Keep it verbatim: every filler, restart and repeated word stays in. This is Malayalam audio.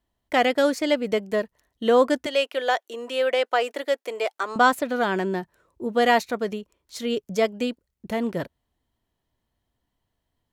കരകൗശല വിദഗ്ധർ ലോകത്തിലേക്കുള്ള ഇന്ത്യയുടെ പൈതൃകത്തിന്റെ അംബാസഡറാണെന്ന് ഉപരാഷ്ട്രപതി ശ്രീ ജഗ്ദീപ് ധൻഖർ